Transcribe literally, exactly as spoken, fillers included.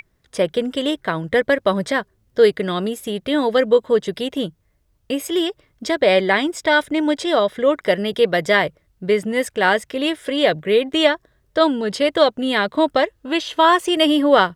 Check in के लिए counter पर पहुँचा तो इकोनॉमी सीटें ओवरबुक हो चुकी थीं, इसलिए जब एयरलाइन स्टाफ ने मुझे ऑफ़लोड करने के बजाय बिज़नेस क्लास के लिए फ्री अपग्रेड दिया तो मुझे तो अपनी आँखों पर विश्वास ही नहीं हुआ।